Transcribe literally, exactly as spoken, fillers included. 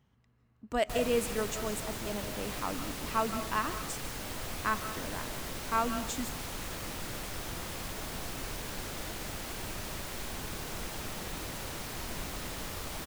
But it is your choice at the end of the day how you how you act after that. How you choose.